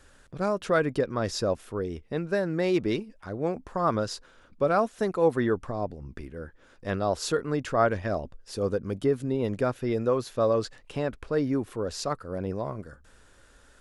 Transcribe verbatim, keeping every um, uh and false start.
But I'll try to get myself free, and then maybe, I won't promise, but I'll think over your problem, Peter, and I'll certainly try to help, so that McGivney and Guffey and those fellows can't play you for a sucker any longer."